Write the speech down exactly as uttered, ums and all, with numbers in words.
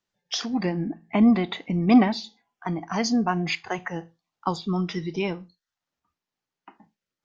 Zudem endet in Minas eine Eisenbahnstrecke aus Montevideo.